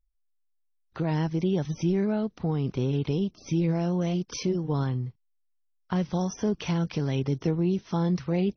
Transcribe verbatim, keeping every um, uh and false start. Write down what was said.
Gravity of zero point eight eight zero eight two one. I've also calculated the refund rate